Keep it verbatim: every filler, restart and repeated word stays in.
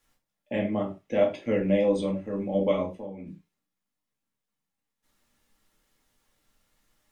Emma tapped her nails on her mobile phone.